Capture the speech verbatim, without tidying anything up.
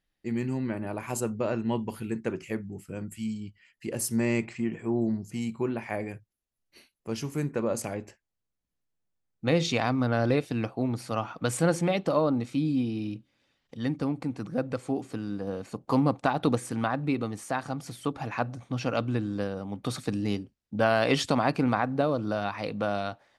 في منهم يعني على حسب بقى المطبخ اللي انت بتحبه، فاهم؟ في في اسماك، في لحوم، في كل حاجة. فشوف انت بقى ساعتها. ماشي يا عم، انا ليا في اللحوم الصراحة، بس انا سمعت اه ان في اللي انت ممكن تتغدى فوق في ال- في القمة بتاعته، بس الميعاد بيبقى من الساعة خمسة الصبح لحد اتناشر قبل ال- منتصف الليل. ده قشطة معاك الميعاد ده ولا هيبقى